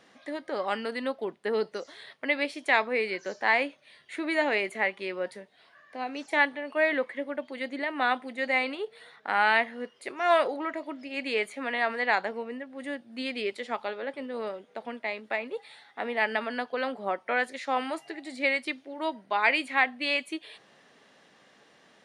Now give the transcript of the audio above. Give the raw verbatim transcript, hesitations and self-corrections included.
করতে হতো, অন্যদিনও করতে হতো। মানে বেশি চাপ হয়ে যেত, তাই সুবিধা হয়েছে আর কি এবছর। তো আমি চান টান করে লক্ষ্মী ঠাকুরটা পুজো দিলাম, মা পুজো দেয়নি। আর হচ্ছে মা ওগুলো ঠাকুর দিয়ে দিয়েছে, মানে আমাদের রাধা গোবিন্দের পুজো দিয়ে দিয়েছে সকালবেলা, কিন্তু তখন টাইম পাইনি। আমি রান্না বান্না করলাম, ঘরটর আজকে সমস্ত কিছু ঝেড়েছি, পুরো বাড়ি ঝাড় দিয়েছি।